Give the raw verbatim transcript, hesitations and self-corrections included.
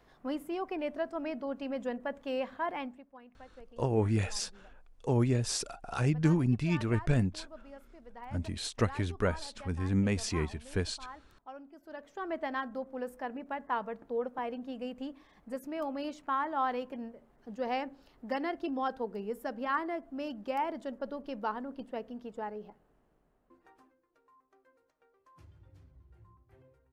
वहीं सीओ के नेतृत्व में दो टीमें जनपद के हर एंट्री पॉइंट पर checking. Oh yes, oh yes, I do indeed repent. And he struck his breast with his emaciated fist. और उनकी सुरक्षा में तैनात दो पुलिसकर्मी पर ताबड़तोड़ फायरिंग की गई थी, जिसमें उमेश पाल और एक जो है गनर की मौत हो गई। इस अभियान में गैर जनपदों के वाहनों की चेकिंग की जा रही है।